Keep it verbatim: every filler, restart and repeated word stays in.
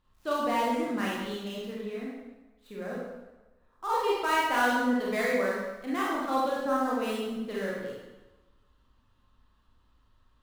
So bad is it my being nature here, she wrote. I'll give five thousand at the very worst, and that will help us on our way considerably.